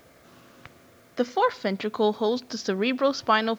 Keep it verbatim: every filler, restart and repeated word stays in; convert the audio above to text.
The fourth ventricle holds the cerebrospinal